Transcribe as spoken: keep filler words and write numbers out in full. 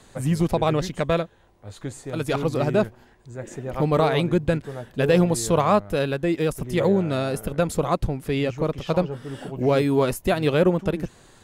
زيزو طبعا وشيكابالا الذي أحرزوا الأهداف هم رائعين جدا، لديهم السرعات، لدي يستطيعون استخدام سرعتهم في كرة القدم ويعني يغيروا من طريقة